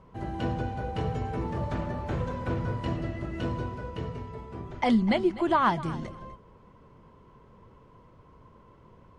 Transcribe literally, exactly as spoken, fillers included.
الملك العادل.